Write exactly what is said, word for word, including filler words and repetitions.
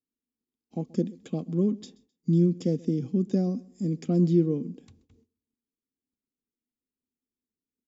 Orchid Club Road, New Cathay Hotel and Kranji Road.